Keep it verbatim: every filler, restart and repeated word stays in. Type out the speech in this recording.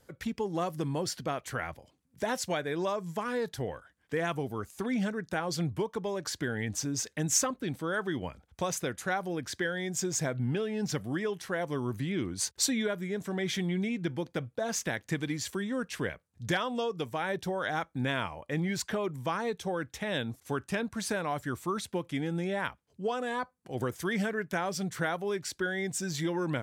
What people love the most about travel. That's why they love Viator. They have over three hundred thousand bookable experiences and something for everyone. Plus, their travel experiences have millions of real traveler reviews, so you have the information you need to book the best activities for your trip. Download the Viator app now and use code Viator ten for ten percent off your first booking in the app. One app, over three hundred thousand travel experiences you'll remember.